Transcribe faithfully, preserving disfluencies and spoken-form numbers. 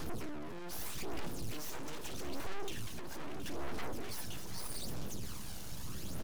is allegedly haunted according to other witnesses.